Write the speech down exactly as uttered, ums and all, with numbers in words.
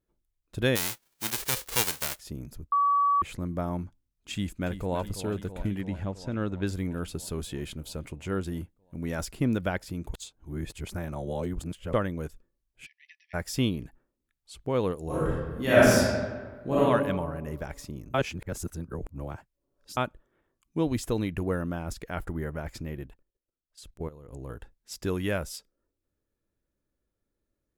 Today, we discuss COVID vaccines with Schlimbaum, Chief Medical Officer at the Community Health Center of the Visiting Nurse Association of Central Jersey, and we ask him the vaccine questions. Starting with, should we get the vaccine? Spoiler alert, yes. What are mRNA vaccines? I shouldn't guess it's in no. It's not. Will we still need to wear a mask after we are vaccinated? Spoiler alert, still yes.